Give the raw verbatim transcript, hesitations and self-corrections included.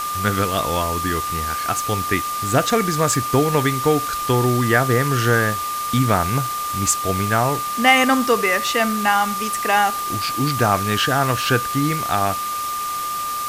Sme veľa o audioknihách, aspoň ty. Začali by sme asi tou novinkou, ktorú ja viem, že Ivan mi spomínal. Nejenom tobě, všem nám víckrát. Už, už dávnejšie, áno, všetkým a